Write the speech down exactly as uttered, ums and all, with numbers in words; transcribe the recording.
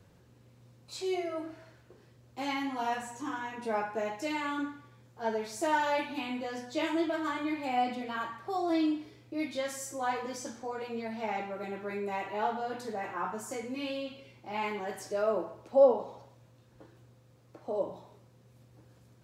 two, and last time, drop that down. Other side, hand goes gently behind your head. You're not pulling, you're just slightly supporting your head. We're going to bring that elbow to that opposite knee, and let's go. Pull, pull,